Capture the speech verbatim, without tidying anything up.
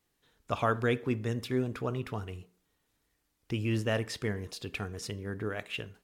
the heartbreak we've been through in twenty twenty, to use that experience to turn us in your direction.